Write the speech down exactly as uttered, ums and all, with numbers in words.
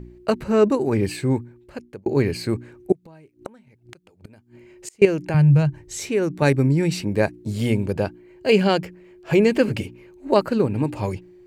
ꯑꯐꯕ ꯑꯣꯏꯔꯁꯨ ꯐꯠꯇꯕ ꯑꯣꯏꯔꯁꯨ ꯎꯄꯥꯏ ꯑꯃꯍꯦꯛꯇ ꯇꯧꯗꯨꯅ ꯁꯦꯜ ꯇꯥꯟꯕ ꯁꯦꯜ ꯄꯥꯏꯕ ꯃꯤꯑꯣꯏꯁꯤꯡꯗ ꯌꯦꯡꯕꯗ ꯑꯩꯍꯥꯛ ꯍꯩꯅꯗꯕꯒꯤ ꯋꯥꯈꯜꯂꯣꯟ ꯑꯃ ꯐꯥꯎꯏ ꯫